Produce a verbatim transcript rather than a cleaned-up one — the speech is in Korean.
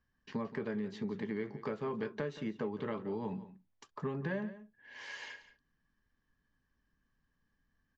중학교 다니는 친구들이 외국 가서 몇 달씩 있다 오더라고. 그런데